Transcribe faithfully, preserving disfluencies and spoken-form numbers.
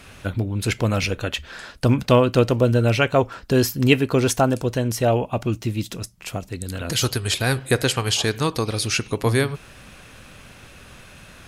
Jak mógłbym coś ponarzekać, to, to, to, to będę narzekał. To jest niewykorzystany potencjał Apple T V czwartej generacji. Też o tym myślałem. Ja też mam jeszcze jedno, to od razu szybko powiem.